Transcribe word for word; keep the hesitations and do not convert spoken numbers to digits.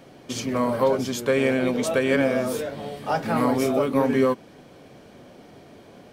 You know, Holton just stay in it and we stay in it. It's, you know, we, we're going to be okay.